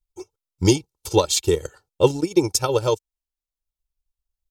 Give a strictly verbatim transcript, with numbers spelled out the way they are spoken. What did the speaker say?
Meet PlushCare, a leading telehealth